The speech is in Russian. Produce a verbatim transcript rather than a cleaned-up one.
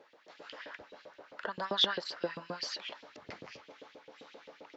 Продолжай свою мысль.